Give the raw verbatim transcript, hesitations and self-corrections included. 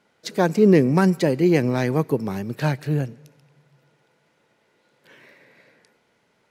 รัชกาลที่หนึ่งมั่นใจได้อย่างไรว่ากฎหมายมันคลาดเคลื่อน